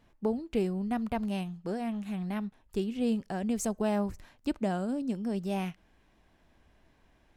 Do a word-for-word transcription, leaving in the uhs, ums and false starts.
bốn triệu năm trăm ngàn bữa ăn hàng năm chỉ riêng ở New South Wales giúp đỡ những người già.